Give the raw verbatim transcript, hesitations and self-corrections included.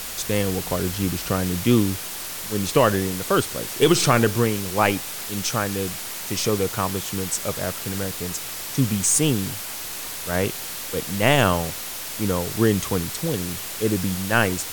understand what Carter G was trying to do when he started in the first place. It was trying to bring light and trying to, to show the accomplishments of African Americans to be seen, right? But now, you know, we're in twenty twenty. It'd be nice